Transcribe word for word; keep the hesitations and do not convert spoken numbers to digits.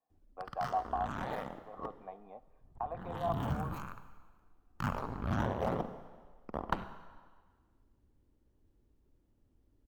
बस ज़्यादा पास करने की ज़रूरत नहीं है। हालांकि आप